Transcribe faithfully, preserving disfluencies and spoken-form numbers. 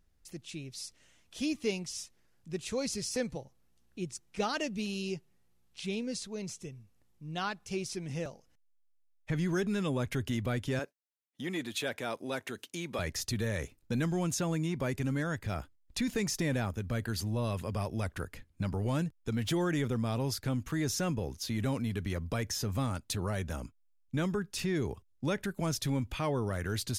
the Chiefs. Key thinks the choice is simple. It's got to be Jameis Winston, not Taysom Hill. Have you ridden an electric e-bike yet? You need to check out Lectric E-Bikes today, the number one selling e-bike in America. Two things stand out that bikers love about Lectric. Number one, the majority of their models come pre-assembled, so you don't need to be a bike savant to ride them. Number two, Lectric wants to empower riders to